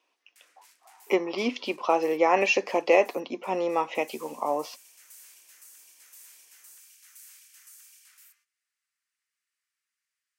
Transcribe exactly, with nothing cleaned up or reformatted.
Im lief die brasilianische Kadett- und Ipanema-Fertigung aus.